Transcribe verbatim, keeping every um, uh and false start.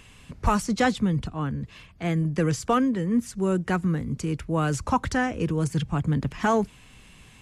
pass a judgment on. And the respondents were government. It was COGTA, it was the Department of Health,